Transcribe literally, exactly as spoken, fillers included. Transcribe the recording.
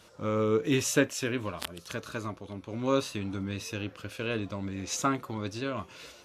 Euh, et cette série, voilà, elle est très très importante pour moi. C'est une de mes séries préférées. Elle est dans mes cinq, on va dire.